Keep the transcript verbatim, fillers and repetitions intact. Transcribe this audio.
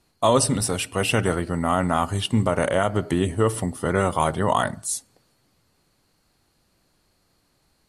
Außerdem ist er Sprecher der regionalen Nachrichten bei der R B B Hörfunkwelle Radio eins.